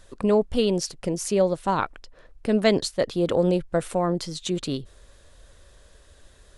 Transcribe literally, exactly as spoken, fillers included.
took no pains to conceal the fact, convinced that he had only performed his duty.